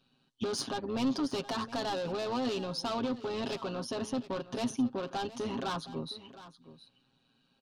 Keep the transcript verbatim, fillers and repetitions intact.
Los fragmentos de cáscara de huevo de dinosaurio pueden reconocerse por tres importantes rasgos.